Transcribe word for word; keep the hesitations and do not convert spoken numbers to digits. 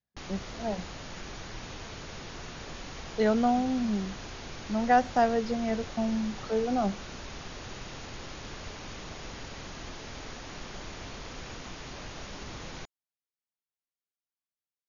Isso é. Eu não, não gastava dinheiro com coisa, não.